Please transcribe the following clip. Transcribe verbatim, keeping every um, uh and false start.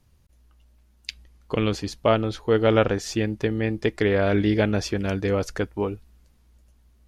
Con los hispanos juega la recientemente creada Liga Nacional de Básquetbol.